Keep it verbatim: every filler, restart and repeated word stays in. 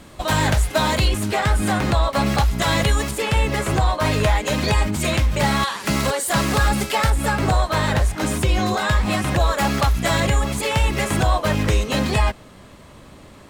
Растворись, Казанова, повторю тебе снова, я не для тебя. Твой соблазн, Казанова, раскусила я скоро, повторю тебе снова, ты не для